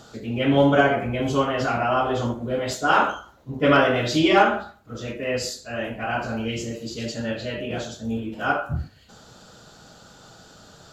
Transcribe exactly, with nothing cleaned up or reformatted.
que tinguem ombra, que tinguem zones agradables on puguem estar, un tema d'energia, projectes eh, encarats a nivells d'eficiència energètica, sostenibilitat.